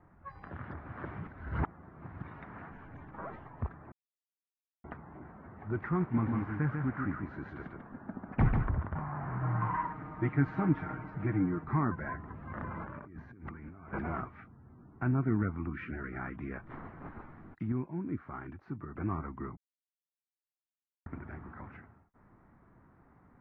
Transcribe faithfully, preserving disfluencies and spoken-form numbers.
The Trunk Monkey Theft Retrieval System. Because sometimes getting your car back is simply not enough. Another revolutionary idea you'll only find at Suburban Auto Group. Department of Agriculture.